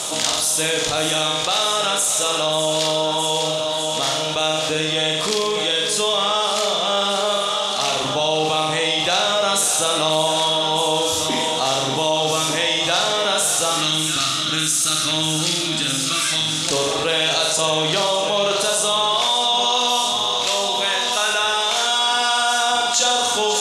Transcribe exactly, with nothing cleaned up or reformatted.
نفس پیامبر السلام من بنده کوی تو هم اربابم حیدر السلام اربابم حیدر السلام در عطایا مرتضی